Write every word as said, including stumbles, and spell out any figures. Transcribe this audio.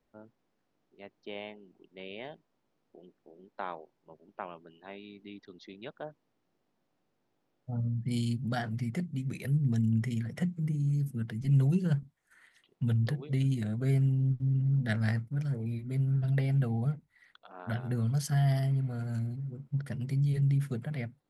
Nha Trang, Mũi Né, Vũng Vũng Tàu, mà Vũng Tàu là mình hay đi thường xuyên nhất á. Ờ, thì bạn thì thích đi biển, mình thì lại thích đi vượt ở trên núi cơ. Mình thích Núi. đi ở bên Đà Lạt với lại bên Măng Đen đồ á. Đoạn À, đường nó xa nhưng mà cảnh thiên nhiên đi phượt nó đẹp.